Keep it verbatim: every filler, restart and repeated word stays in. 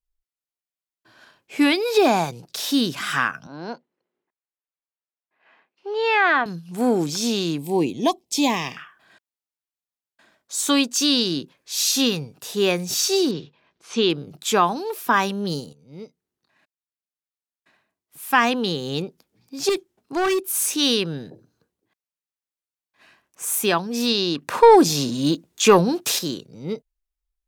寻人启行，念无以为乐者，遂知先天师，寻将怀民。怀民一为亲，相以溥仪中庭。